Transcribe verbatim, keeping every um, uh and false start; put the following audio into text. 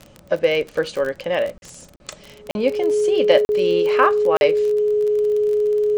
obey first order kinetics. And you can see that the half-life